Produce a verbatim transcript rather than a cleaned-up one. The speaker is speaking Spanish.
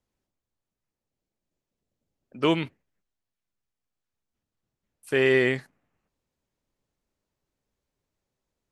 Doom, sí.